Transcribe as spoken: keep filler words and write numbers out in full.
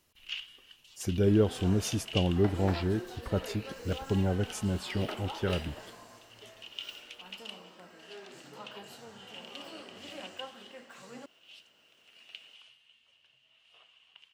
C'est d'ailleurs son assistant Legranger qui pratique la première vaccination anti-rabies.